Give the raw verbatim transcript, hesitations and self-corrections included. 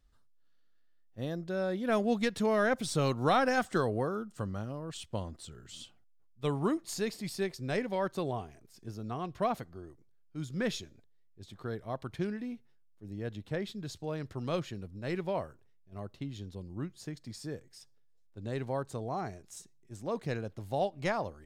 And, uh, you know, we'll get to our episode right after a word from our sponsors. The Route sixty-six Native Arts Alliance is a nonprofit group whose mission is to create opportunity for the education, display, and promotion of Native art and artisans on Route sixty-six. The Native Arts Alliance is located at the Vault Gallery